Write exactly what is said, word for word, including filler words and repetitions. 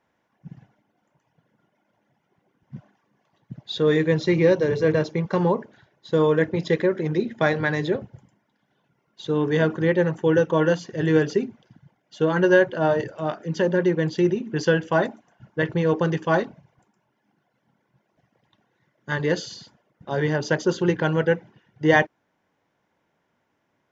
So you can see here the result has been come out. So let me check it in the file manager. So we have created a folder called as L U L C. So under that, uh, uh, inside that you can see the result file. Let me open the file. And yes, uh, we have successfully converted the